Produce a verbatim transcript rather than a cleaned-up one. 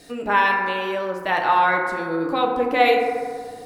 pan meals that are too complicated.